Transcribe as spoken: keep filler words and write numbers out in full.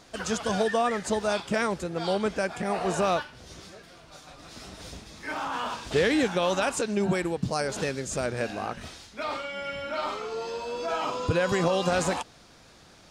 Just to hold on until that count, and the moment that count was up. There you go. That's a new way to apply a standing side headlock. But every hold has a...